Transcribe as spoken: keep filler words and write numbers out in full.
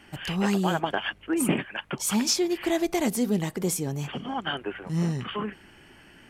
とはいえまだまだ暑いんだなと。先週に比べたらずいぶん楽ですよね。そうなんですよ、うん、本当そういう